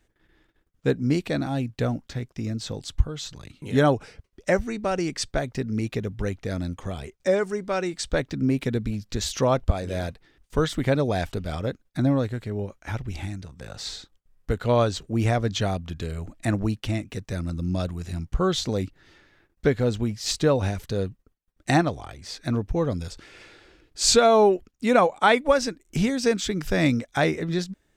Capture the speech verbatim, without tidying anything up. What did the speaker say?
that Mika and I don't take the insults personally. Yeah. You know, everybody expected Mika to break down and cry. Everybody expected Mika to be distraught by that. First, we kind of laughed about it, and then we're like, okay, well, how do we handle this? Because we have a job to do, and we can't get down in the mud with him personally because we still have to analyze and report on this. So, you know, I wasn't, here's the interesting thing. I just,